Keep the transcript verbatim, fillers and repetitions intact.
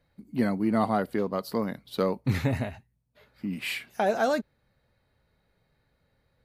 you know, we know how I feel about Slow Hand. So, yeesh. I, I like